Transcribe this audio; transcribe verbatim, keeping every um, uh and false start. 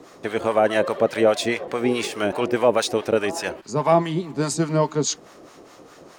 Wychowani jako patrioci, powinniśmy kultywować tę tradycję. Za wami intensywny okres